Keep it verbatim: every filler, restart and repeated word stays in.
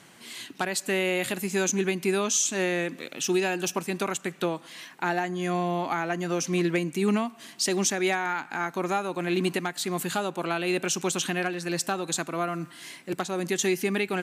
Para este ejercicio dos mil veintidós, eh, subida del dos por ciento respecto al año, al año dos mil veintiuno, según se había acordado con el límite máximo fijado por la Ley de Presupuestos Generales del Estado, que se aprobaron el pasado veintiocho de diciembre, y con el